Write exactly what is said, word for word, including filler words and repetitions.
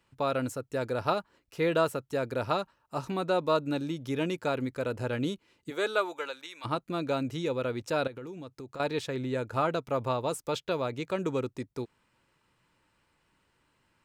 ಚಂಪಾರಣ್ ಸತ್ಯಾಗ್ರಹ, ಖೇಡಾ ಸತ್ಯಾಗ್ರಹ, ಅಹ್ಮದಾಬಾದ್ ನಲ್ಲಿ ಗಿರಣಿ ಕಾರ್ಮಿಕರ ಧರಣಿ ಇವೆಲ್ಲವುಗಳಲ್ಲಿ ಮಹಾತ್ಮ ಗಾಂಧೀ ಅವರ ವಿಚಾರಗಳು ಮತ್ತು ಕಾರ್ಯಶೈಲಿಯ ಗಾಢ ಪ್ರಭಾವ ಸ್ಪಷ್ಟವಾಗಿ ಕಂಡುಬರುತ್ತಿತ್ತು.